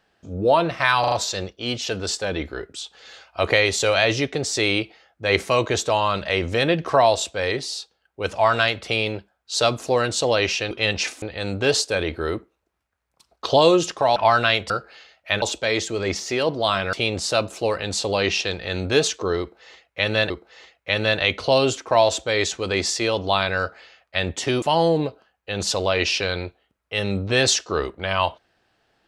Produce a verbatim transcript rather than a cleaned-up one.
one house in each of the study groups. Okay, so as you can see, they focused on a vented crawl space with R nineteen subfloor insulation inch in this study group, closed crawl R nineteen and space with a sealed liner subfloor insulation in this group, and then and then a closed crawl space with a sealed liner and two foam insulation in this group. Now,